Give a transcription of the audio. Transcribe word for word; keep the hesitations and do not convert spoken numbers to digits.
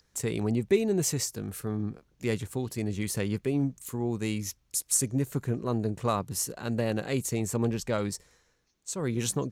When you've been in the system from the age of fourteen, as you say, you've been through all these significant London clubs, and then at eighteen, someone just goes, sorry, you're just not